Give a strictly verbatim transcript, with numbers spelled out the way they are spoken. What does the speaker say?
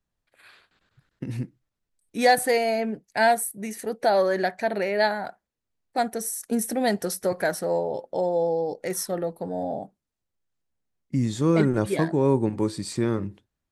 ¿Y hace, has disfrutado de la carrera? ¿Cuántos instrumentos tocas o, o es solo como Y yo el en la facu piano? hago composición.